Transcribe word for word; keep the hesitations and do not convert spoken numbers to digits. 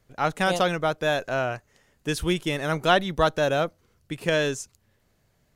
I was kind of yeah. talking about that uh, this weekend, and I'm glad you brought that up because